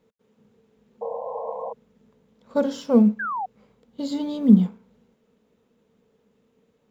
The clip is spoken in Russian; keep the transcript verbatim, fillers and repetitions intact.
Хорошо, извини меня.